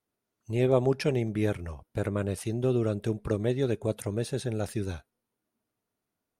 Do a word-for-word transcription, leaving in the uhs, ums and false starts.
Nieva mucho en invierno, permaneciendo durante un promedio de cuatro meses en la ciudad.